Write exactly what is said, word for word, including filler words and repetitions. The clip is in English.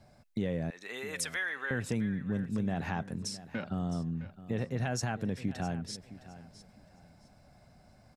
Yeah, yeah. It, it's a very rare, rare thing very when, rare when that happens. When that happens. Yeah. Um, it, it has happened a few times.